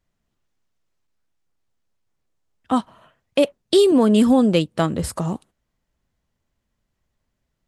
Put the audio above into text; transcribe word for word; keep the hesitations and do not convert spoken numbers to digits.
あ、え、院も日本で行ったんですか？